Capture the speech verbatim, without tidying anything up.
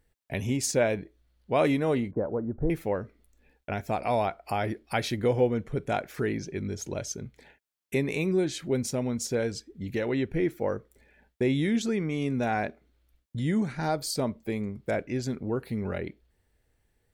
And he said, well, you know, you get what you pay for. And I thought, oh, I, I, I should go home and put that phrase in this lesson. In English, when someone says you get what you pay for, they usually mean that you have something that isn't working right.